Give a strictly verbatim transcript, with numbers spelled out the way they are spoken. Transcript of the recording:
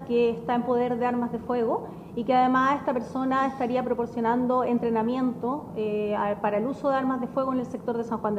que está en poder de armas de fuego y que además esta persona estaría proporcionando entrenamiento eh, para el uso de armas de fuego en el sector de San Juan de